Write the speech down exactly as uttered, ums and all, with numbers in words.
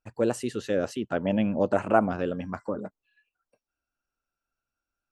escuela sí sucede así, también en otras ramas de la misma escuela.